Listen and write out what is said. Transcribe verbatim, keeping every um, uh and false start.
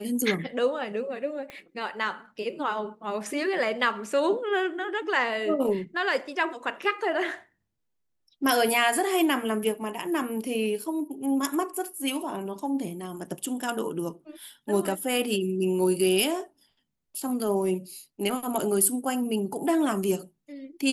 lên giường. Đúng rồi, đúng rồi, đúng rồi. Ngồi nằm, kiểu ngồi một, ngồi một xíu cái lại nằm xuống, nó, nó rất là Ừ. nó là chỉ trong một khoảnh khắc thôi đó. Mà ở nhà rất hay nằm làm việc, mà đã nằm thì không, mắt, mắt rất díu và nó không thể nào mà tập trung cao độ được. Ừ, đúng Ngồi cà rồi. phê thì mình ngồi ghế á, xong rồi nếu mà mọi người xung quanh mình cũng đang làm việc Ừ. thì